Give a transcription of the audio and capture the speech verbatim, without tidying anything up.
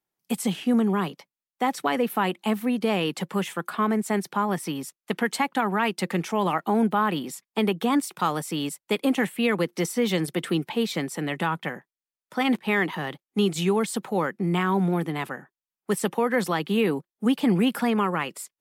It's a human right. That's why they fight every day to push for common-sense policies that protect our right to control our own bodies and against policies that interfere with decisions between patients and their doctor. Planned Parenthood needs your support now more than ever. With supporters like you, we can reclaim our rights,